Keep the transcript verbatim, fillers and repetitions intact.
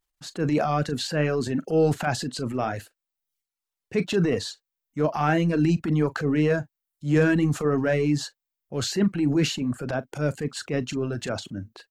Master the art of sales in all facets of life. Picture this: you're eyeing a leap in your career, yearning for a raise, or simply wishing for that perfect schedule adjustment.